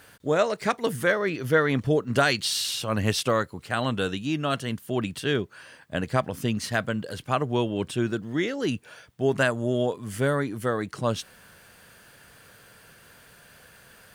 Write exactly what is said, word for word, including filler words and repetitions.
Well, a couple of very, very important dates on a historical calendar. The year nineteen forty-two, and a couple of things happened as part of World War Two that really brought that war very, very close.